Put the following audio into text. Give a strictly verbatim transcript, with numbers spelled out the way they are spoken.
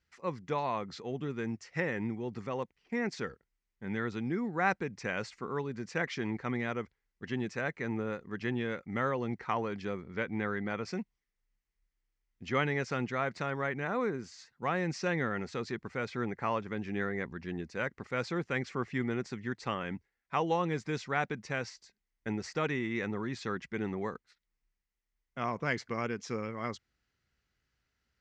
of dogs older than ten will develop cancer. And there is a new rapid test for early detection coming out of Virginia Tech and the Virginia Maryland College of Veterinary Medicine. Joining us on Drive Time right now is Ryan Senger, an associate professor in the College of Engineering at Virginia Tech. Professor, thanks for a few minutes of your time. How long has this rapid test and the study and the research been in the works? Oh, thanks, Bud. It's uh, I was